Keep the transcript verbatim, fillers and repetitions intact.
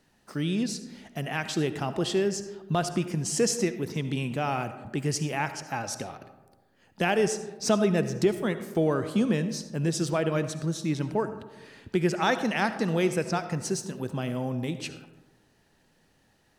agrees and actually accomplishes must be consistent with him being God because he acts as God. That is something that's different for humans, and this is why divine simplicity is important, because I can act in ways that's not consistent with my own nature.